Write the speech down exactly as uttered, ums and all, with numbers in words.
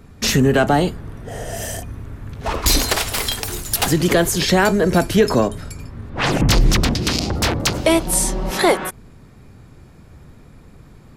Schöne dabei sind die ganzen Scherben im Papierkorb. It's Fritz.